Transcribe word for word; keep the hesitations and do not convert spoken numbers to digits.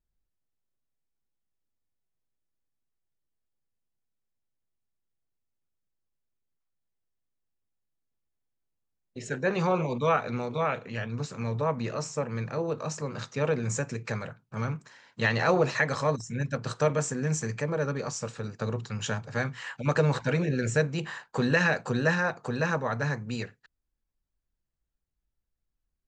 صدقني هو الموضوع الموضوع يعني بص، الموضوع بيأثر من اول اصلا اختيار اللينسات للكاميرا، تمام. يعني اول حاجه خالص ان انت بتختار بس اللينس للكاميرا، ده بيأثر في تجربه المشاهده، فاهم. هما كانوا مختارين اللينسات دي كلها كلها كلها بعدها كبير.